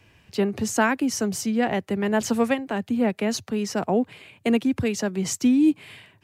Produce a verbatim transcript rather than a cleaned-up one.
Jen Psaki, som siger, at man altså forventer, at de her gaspriser og energipriser vil stige,